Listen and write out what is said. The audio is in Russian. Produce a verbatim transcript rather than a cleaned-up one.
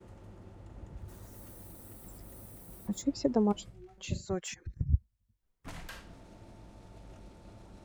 А что все домашние матчи Сочи?